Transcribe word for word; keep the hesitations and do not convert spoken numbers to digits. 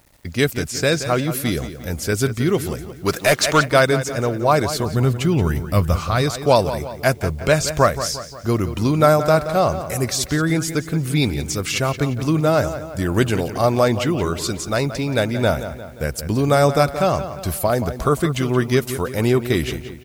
A gift that says how you feel and says it beautifully, with expert guidance and a wide assortment of jewelry of the highest quality at the best price. Go to Blue Nile dot com and experience the convenience of shopping Blue Nile, the original online jeweler since nineteen ninety-nine. That's Blue Nile dot com to find the perfect jewelry gift for any occasion.